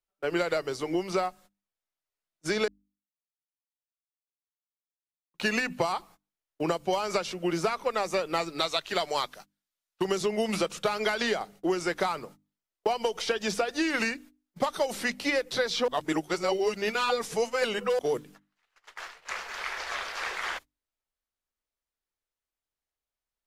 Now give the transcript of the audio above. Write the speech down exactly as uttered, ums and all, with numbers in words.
na Millard amezungumza zile kilipa unapoanza shughuli zako na za, na, na za kila mwaka. Tumezungumza tutaangalia uwezekano kwamba ukishajisajili mpaka ufikie threshold kabisa ni alfu veli do kodi.